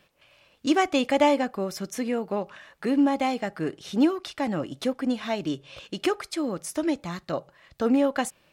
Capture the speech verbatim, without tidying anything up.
岩手医科大学を卒業後、群馬大学泌尿器科の医局に入り、医局長を務めた後、富岡